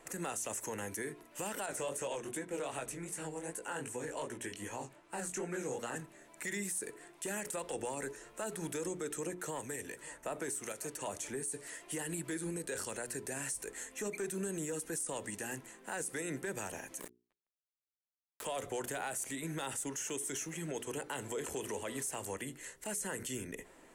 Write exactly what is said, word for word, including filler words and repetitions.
مصرف کننده و قطعات آلوده به راحتی می تواند انواع آلودگی ها از جمله روغن، گریس، گرد و غبار و دوده رو به طور کامل و به صورت تاچلس، یعنی بدون دخالت دست یا بدون نیاز به سابیدن، از بین ببرد. کاربرد اصلی این محصول شستشوی موتور انواع خودروهای سواری و سنگین